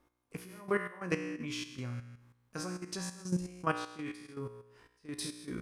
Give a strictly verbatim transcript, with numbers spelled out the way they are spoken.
if you know where you're going, then you should be on it. As long as it just doesn't take much to to to to, to